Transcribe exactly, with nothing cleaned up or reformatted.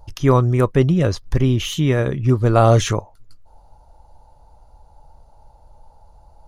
Kion mi opinias pri ŝia juvelaĵo?